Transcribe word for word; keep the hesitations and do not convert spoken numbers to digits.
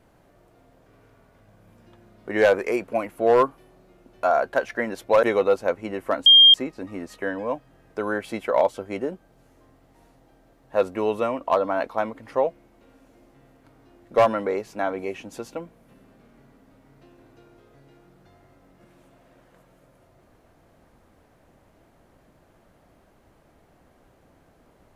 We do have the eight point four uh, touchscreen display. The vehicle does have heated front seats and heated steering wheel. The rear seats are also heated. Has dual zone automatic climate control. Garmin based navigation system.